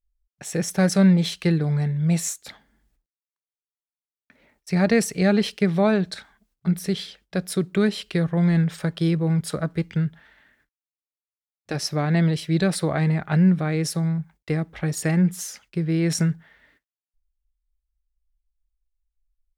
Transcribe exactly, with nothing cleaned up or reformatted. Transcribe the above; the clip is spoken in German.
Es ist also nicht gelungen. Mist. Sie hatte es ehrlich gewollt und sich dazu durchgerungen, Vergebung zu erbitten. Das war nämlich wieder so eine Anweisung der Präsenz gewesen.